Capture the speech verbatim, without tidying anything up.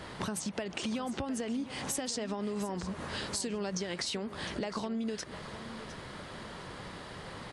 Principal client, Panzani s'achève en novembre. Selon la direction, la grande minorité